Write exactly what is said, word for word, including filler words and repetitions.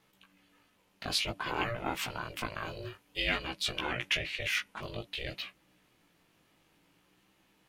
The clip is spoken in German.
Das Lokal war von Anfang an eher national-tschechisch konnotiert.